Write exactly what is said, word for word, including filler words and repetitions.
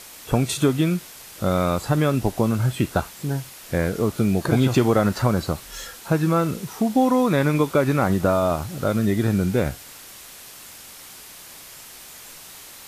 정치적인 어, 사면 복권은 할 수 있다. 네. 예, 어떤 뭐 그렇죠. 공익 제보라는 차원에서. 하지만 후보로 내는 것까지는 아니다라는 얘기를 했는데